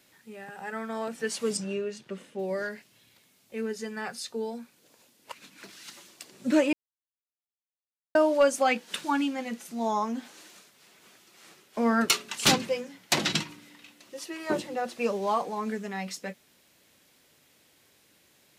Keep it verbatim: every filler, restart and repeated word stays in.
Yeah, I don't know if this was used before it was in that school. But yeah, the video was like twenty minutes long. Or something. This video turned out to be a lot longer than I expected.